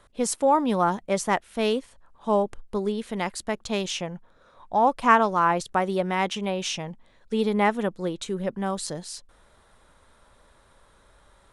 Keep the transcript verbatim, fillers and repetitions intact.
His formula is that faith, hope, belief, and expectation, all catalyzed by the imagination, lead inevitably to hypnosis.